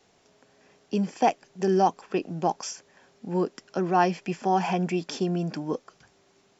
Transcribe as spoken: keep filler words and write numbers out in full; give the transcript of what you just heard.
in fact the locked red box would arrive before Henry came in to work